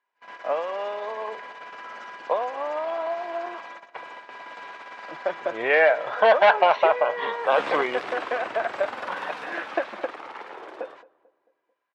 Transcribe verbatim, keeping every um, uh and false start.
Oh. Oh. Yeah. That's sweet.